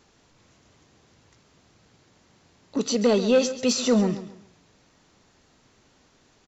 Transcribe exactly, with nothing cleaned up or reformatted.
У тебя есть писюн?